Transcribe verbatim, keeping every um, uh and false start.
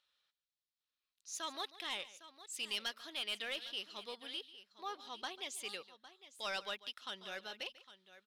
চমৎকাৰ সিনেমাখন এনেদৰে শেষ হ'ব বুলি মই ভবাই নাছিলো পৰৱৰ্তী খণ্ডৰ বাবে